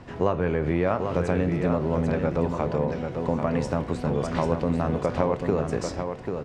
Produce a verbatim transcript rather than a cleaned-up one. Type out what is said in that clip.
ლაბელევია და ძალიან დიდი მადლობა მინდა გადავხატო კომპანიის დამფუძნებელს ქალბატონ ნანუკა თავარდქილაძეს.